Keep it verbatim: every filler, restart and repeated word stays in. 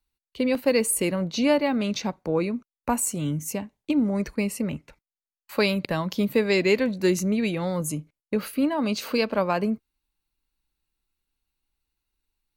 que me ofereceram diariamente apoio, paciência e muito conhecimento. Foi então que, em fevereiro de dois mil e onze, eu finalmente fui aprovada em